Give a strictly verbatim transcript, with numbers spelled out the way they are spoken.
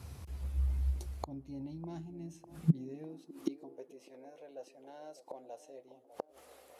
Contiene imágenes, videos y competiciones relacionadas con la serie.